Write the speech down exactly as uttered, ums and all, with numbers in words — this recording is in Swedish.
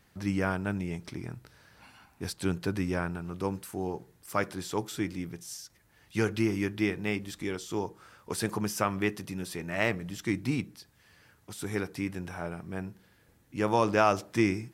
i hjärnan egentligen. Jag struntade i hjärnan. Och de två fightades också i livet. Gör det, gör det. Nej, du ska göra så. Och sen kommer samvetet in och säger, nej, men du ska ju dit. Och så hela tiden det här. Men jag valde alltid